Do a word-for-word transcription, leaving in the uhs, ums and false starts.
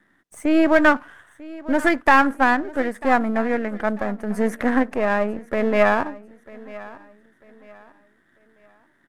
Sí, bueno, no soy tan fan, pero es que a mi novio le encanta, entonces cada que hay pelea,